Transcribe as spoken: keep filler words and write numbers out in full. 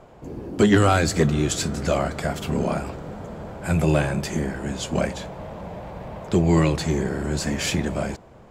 But your eyes get used to the dark after a while, and the land here is white. The world here is a sheet of ice.